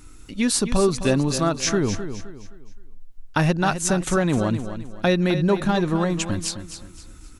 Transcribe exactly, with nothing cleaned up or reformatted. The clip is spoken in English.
You supposed then was not true. I had not sent for anyone. I had made no kind of arrangements.